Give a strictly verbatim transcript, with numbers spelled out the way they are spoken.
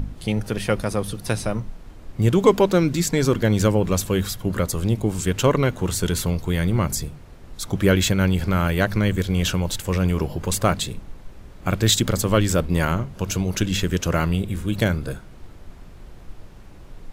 kin, który się okazał sukcesem. Niedługo potem Disney zorganizował dla swoich współpracowników wieczorne kursy rysunku i animacji. Skupiali się na nich na jak najwierniejszym odtworzeniu ruchu postaci. Artyści pracowali za dnia, po czym uczyli się wieczorami i w weekendy.